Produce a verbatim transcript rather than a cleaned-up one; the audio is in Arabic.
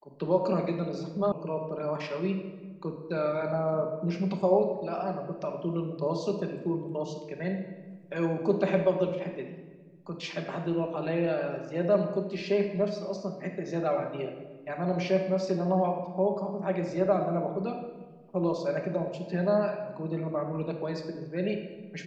كنت بكره جدا الزحمه، بكره بطريقه وحشه قوي. كنت آه، انا مش متفوق، لا انا كنت على طول المتوسط اللي فوق المتوسط كمان. آه، وكنت احب افضل في الحته دي. كنتش احب حد يضغط عليا زياده، ما كنتش شايف نفسي اصلا في حته زياده بعديها. يعني انا مش شايف نفسي ان انا هبقى متفوق هاخد حاجه زياده عن اللي انا باخدها. خلاص انا كده مبسوط هنا، المجهود اللي انا بعمله ده كويس بالنسبه لي. مش